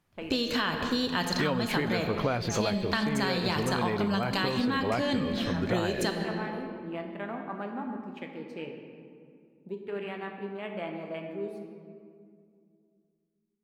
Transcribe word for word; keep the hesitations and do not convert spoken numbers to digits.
ปีขาดที่อาจจะทำไม่สำเร็จเช่นตั้งใจอยากจะออกกำลังกายให้มากขึ้นหรือจะનિયંત્રણો અમલમાં મૂકી શકે છે. વિક્ટોરિયાના પ્રીમિયર ડેનિયલ એન્ડ્રુઝ